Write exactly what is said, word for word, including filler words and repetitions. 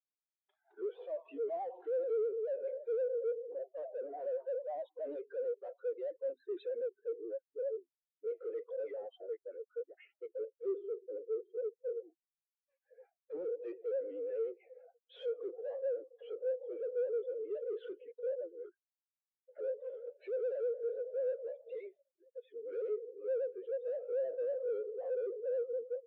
le sentiment que n'a pas tellement l'importance, qu'on ne les connaît pas très bien, qu'on ne sait jamais très bien, mais que les croyances, on les connaît très bien, et qu'on peut se fonder sur les croyances pour déterminer ce que croiront, ce qu'ont cru d'abord les Lumières et ce qu'ils croiront eux. Alors, je vais avec les affaires à partie, si vous voulez, vous avez déjà ça, et on va parler de la